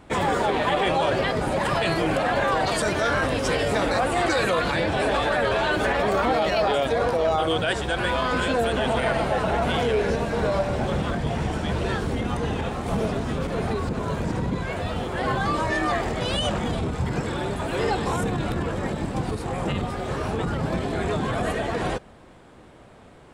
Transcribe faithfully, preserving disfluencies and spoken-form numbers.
落台是咱们三年前。